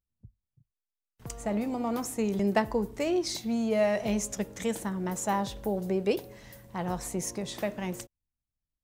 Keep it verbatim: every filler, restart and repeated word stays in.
Salut, moi, mon nom c'est Linda Côté. Je suis euh, instructrice en massage pour bébés. Alors, c'est ce que je fais principalement.